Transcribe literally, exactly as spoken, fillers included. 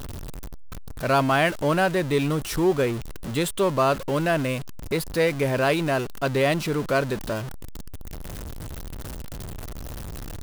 ਰਾਮਾਇਣ ਉਨ੍ਹਾਂ ਦੇ ਦਿਲ ਨੂੰ ਛੂਹ ਗਈ, ਜਿਸ ਤੋਂ ਬਾਅਦ ਉਨ੍ਹਾਂ ਨੇ ਇਸ 'ਤੇ ਗਹਿਰਾਈ ਨਾਲ ਅਧਿਐਨ ਸ਼ੁਰੂ ਕਰ ਦਿੱਤਾ।